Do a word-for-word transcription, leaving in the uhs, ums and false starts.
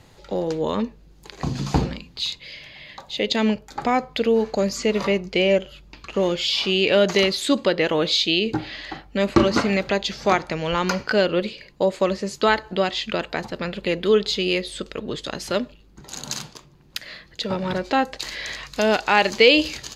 ouă. Pun aici. Și aici am patru conserve de roșii, de supă de roșii. Noi o folosim, ne place foarte mult la mâncăruri. O folosesc doar, doar și doar pe asta, pentru că e dulce, e super gustoasă. Ce v-am arătat. Ardei,